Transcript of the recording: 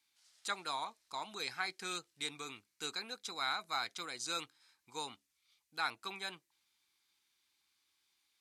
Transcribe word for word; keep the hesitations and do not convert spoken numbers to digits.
Trong đó có mười hai thư điền mừng từ các nước châu Á và châu Đại Dương gồm Đảng Công nhân,